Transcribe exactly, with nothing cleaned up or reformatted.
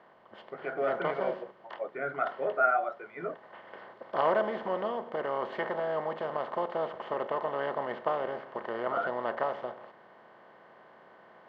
Porque tú has tenido, o tienes mascota o has tenido. Ahora mismo no, pero sí he tenido muchas mascotas, sobre todo cuando vivía con mis padres, porque vivíamos vale. en una casa.